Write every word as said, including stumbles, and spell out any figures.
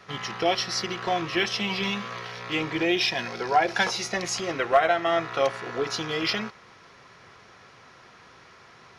Need to touch the silicone, just changing the angulation with the right consistency and the right amount of wetting agent.